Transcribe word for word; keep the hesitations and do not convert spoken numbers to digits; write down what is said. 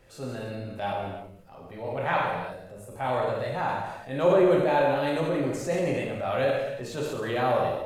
So then that would, that would be what would happen. That's the power that they had. And nobody would bat an eye, nobody would say anything about it. It's just the reality.